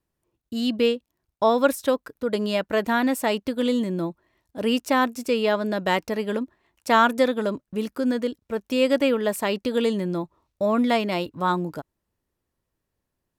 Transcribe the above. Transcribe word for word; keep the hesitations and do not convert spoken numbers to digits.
EBay, Overstock തുടങ്ങിയ പ്രധാന സൈറ്റുകളിൽ നിന്നോ റീചാർജ് ചെയ്യാവുന്ന ബാറ്ററികളും ചാർജറുകളും വിൽക്കുന്നതിൽ പ്രത്യേകതയുള്ള സൈറ്റുകളിൽ നിന്നോ ഓൺലൈനായി വാങ്ങുക.